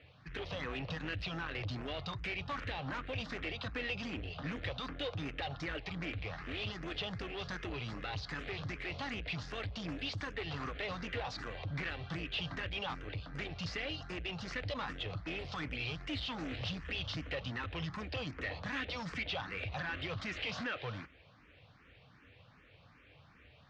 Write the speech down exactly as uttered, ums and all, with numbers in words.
Il trofeo internazionale di nuoto che riporta a Napoli Federica Pellegrini, Luca Dotto e tanti altri big. milleduecento nuotatori in vasca per decretare i più forti in vista dell'Europeo di Glasgow. Grand Prix Città di Napoli, ventisei e ventisette maggio. Info e biglietti su g p cittadinapoli punto it. Radio ufficiale, Radio Kiss Kiss Napoli.